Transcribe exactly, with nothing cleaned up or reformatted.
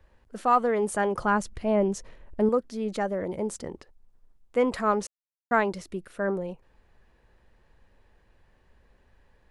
The father and son clasped hands and looked at each other an instant. Then Tom, trying to speak firmly,